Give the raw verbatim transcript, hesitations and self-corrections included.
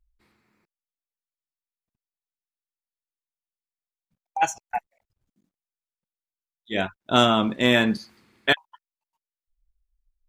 Yeah. Um, and, and